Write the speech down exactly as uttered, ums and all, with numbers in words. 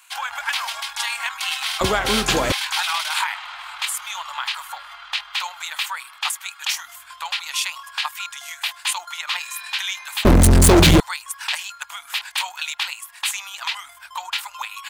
Alright, rude boy. Allow the hype. It's me on the microphone. Don't be afraid. I speak the truth. Don't be ashamed. I feed the youth. So be amazed. Delete the fools. So be erased. I heat the booth. Totally blazed. See me and move. Go different way.